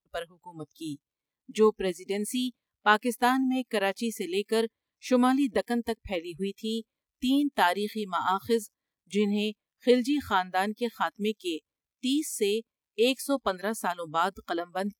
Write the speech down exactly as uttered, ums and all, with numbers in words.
پر حکومت کی، جو پریزیڈنسی پاکستان میں کراچی سے لے کر شمالی دکن تک پھیلی ہوئی تھی۔ تین تاریخی مآخذ جنہیں خلجی خاندان کے خاتمے کے تیس سے ایک سو پندرہ سالوں بعد قلم بند